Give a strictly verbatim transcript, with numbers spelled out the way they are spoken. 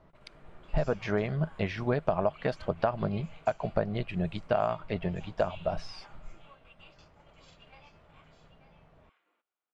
Have a Dream est joué par l'orchestre d'harmonie accompagné d'une guitare et d'une guitare basse.